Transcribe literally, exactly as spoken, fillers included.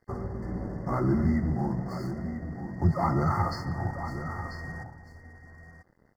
Alle lieben uns und alle hassen uns.